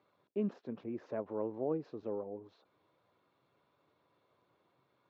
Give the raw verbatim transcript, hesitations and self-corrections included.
Instantly several voices arose.